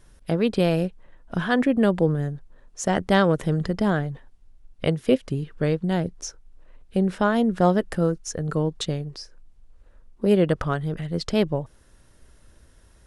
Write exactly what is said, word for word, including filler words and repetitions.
Every day a hundred noblemen sat down with him to dine, and fifty brave knights, in fine velvet coats and gold chains, waited upon him at his table.